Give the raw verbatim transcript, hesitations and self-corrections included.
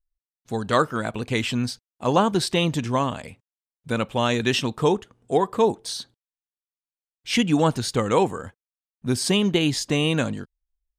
For darker applications, allow the stain to dry, then apply additional coat or coats. Should you want to start over, the same-day stain on your